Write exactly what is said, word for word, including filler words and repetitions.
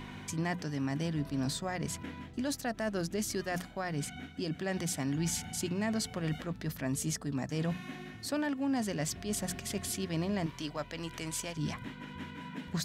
asesinato de Madero y Pino Suárez, y los tratados de Ciudad Juárez y el Plan de San Luis, signados por el propio Francisco y Madero, son algunas de las piezas que se exhiben en la antigua penitenciaría.